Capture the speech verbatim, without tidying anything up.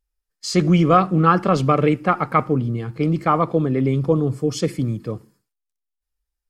Seguiva un'altra sbarretta a capolinea che indicava come l'elenco non fosse finito.